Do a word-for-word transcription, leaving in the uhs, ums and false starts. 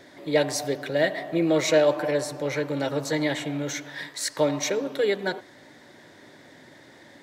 Jak zwykle, mimo że okres Bożego Narodzenia się już skończył, to jednak